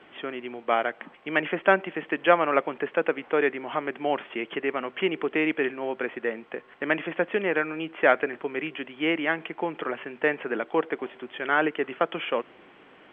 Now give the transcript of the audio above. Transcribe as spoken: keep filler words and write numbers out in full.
di Mubarak. I manifestanti festeggiavano la contestata vittoria di Mohamed Morsi e chiedevano pieni poteri per il nuovo presidente. Le manifestazioni erano iniziate nel pomeriggio di ieri anche contro la sentenza della Corte Costituzionale che ha di fatto sciolto